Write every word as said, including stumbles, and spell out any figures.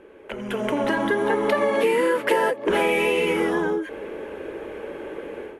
You've got mail.